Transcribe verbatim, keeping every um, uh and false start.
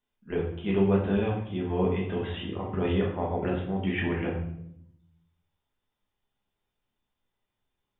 Le kilowattheure pivot est aussi employé en remplacement du joule.